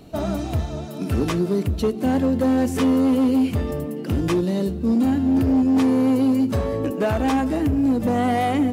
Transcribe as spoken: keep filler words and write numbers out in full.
ගොළු වෙච්ච තරුදාසේ කඳුලැල් පුනන්නේ දරා ගන්න බෑ